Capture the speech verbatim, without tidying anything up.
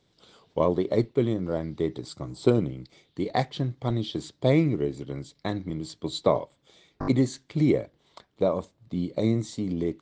While the eight billion rand debt is concerning, the action punishes paying residents and municipal staff. It is clear that the A N C-led